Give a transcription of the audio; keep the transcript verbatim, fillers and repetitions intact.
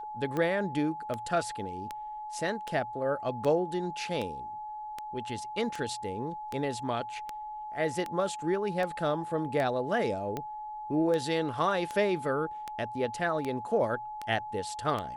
the Grand Duke of Tuscany sent Kepler a golden chain, which is interesting inasmuch as it must really have come from Galileo, who was in high favor at the Italian court at this time.